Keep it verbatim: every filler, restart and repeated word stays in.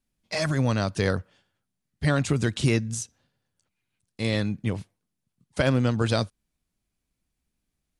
everyone out there, parents with their kids and, you know, family members out